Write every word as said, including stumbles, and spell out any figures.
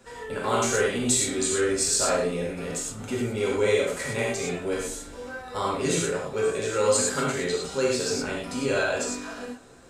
an entree into Israeli society, and it's giving me a way of connecting with um, Israel, with Israel as a country, as a place, as an idea, as